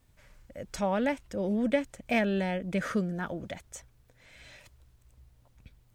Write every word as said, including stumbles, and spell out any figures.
talet och ordet eller det sjungna ordet.